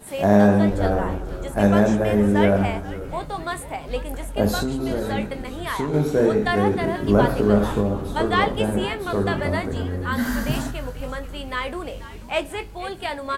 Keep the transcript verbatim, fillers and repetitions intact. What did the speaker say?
and uh, and then they uh, वो तो मस्त है, लेकिन जिसके पक्ष में रिजल्ट नहीं आया वो तरह तरह की बातें करता। बंगाल की सीएम ममता बनर्जी, आंध्र प्रदेश के मुख्यमंत्री नायडू ने एग्जिट पोल के अनुमान